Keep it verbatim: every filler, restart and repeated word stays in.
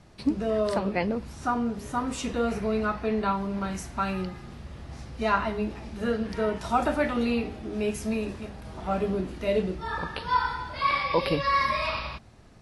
the some kind of some some shitters going up and down my spine. Yeah, I mean the the thought of it only makes me horrible, terrible. Okay. Okay.